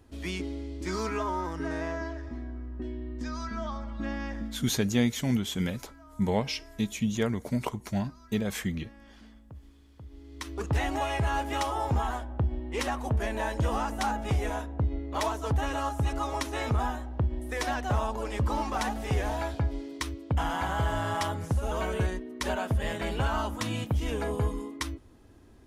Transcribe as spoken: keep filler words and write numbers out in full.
Sous sa direction de ce maître, Broch étudia le contrepoint et la fugue. I'm sorry that I fell in love with you.